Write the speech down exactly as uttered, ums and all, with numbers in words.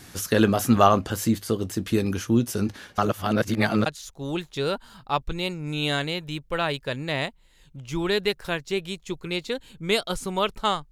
Scale Massenwaren passiv zu rezipieren geschult sind. Alle fahren die an school च अपने ञ्याणे दी पढ़ाई कन्नै जुड़े दे खर्चे गी चुक्कने च में असमर्थ आं।